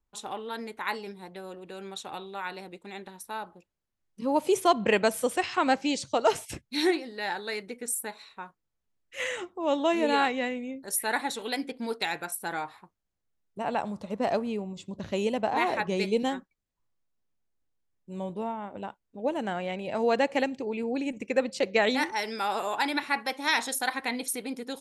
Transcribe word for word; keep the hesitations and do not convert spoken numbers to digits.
ما شاء الله نتعلم هدول، ودول ما شاء الله عليها بيكون عندها صبر. هو في صبر بس صحة ما فيش خلاص. لا الله يديك الصحة. والله أنا هي يعني الصراحة شغلانتك متعبة الصراحة. لا لا متعبة قوي، ومش متخيلة ما بقى جاي لنا حبيتها. الموضوع. لا ولا أنا يعني، هو ده كلام تقوليه لي أنت كده بتشجعيني؟ لا ما- أنا ما حبيتهاش الصراحة، كان نفسي بنتي